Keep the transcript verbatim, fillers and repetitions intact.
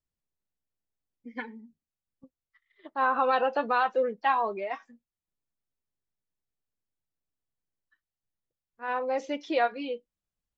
हाँ, हमारा तो बात उल्टा हो गया। हाँ मैं सीखी अभी।